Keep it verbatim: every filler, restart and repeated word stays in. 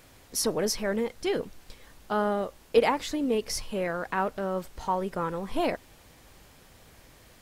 So what does hairnet do? Uh, it actually makes hair out of polygonal hair.